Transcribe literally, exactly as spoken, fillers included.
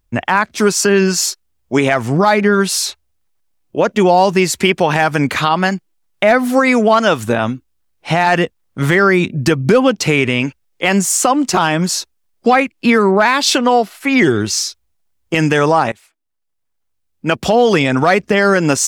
and actresses. We have writers. What do all these people have in common? Every one of them had very debilitating and sometimes quite irrational fears in their life. Napoleon, right there in the